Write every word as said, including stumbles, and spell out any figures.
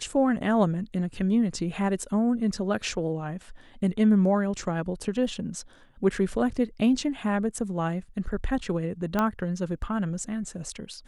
Each foreign element in a community had its own intellectual life and immemorial tribal traditions, which reflected ancient habits of life and perpetuated the doctrines of eponymous ancestors.